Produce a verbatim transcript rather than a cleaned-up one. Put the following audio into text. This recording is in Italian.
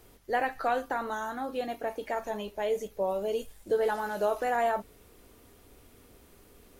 La raccolta a mano viene praticata nei paesi poveri dove la manodopera è abbondante.